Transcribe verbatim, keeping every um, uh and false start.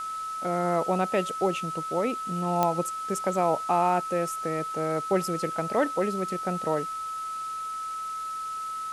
Э, он, опять же, очень тупой, но вот ты сказал, а тесты — это пользователь-контроль, пользователь-контроль.